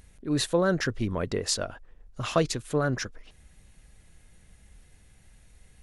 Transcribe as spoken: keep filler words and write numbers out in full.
It was philanthropy, my dear sir, the height of philanthropy.